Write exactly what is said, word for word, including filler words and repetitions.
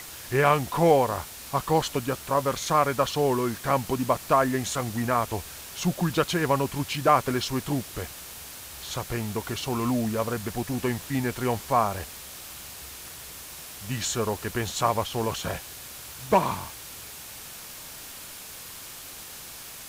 E ancora, a costo di attraversare da solo il campo di battaglia insanguinato su cui giacevano trucidate le sue truppe, sapendo che solo lui avrebbe potuto infine trionfare. Dissero che pensava solo a sé. Bah!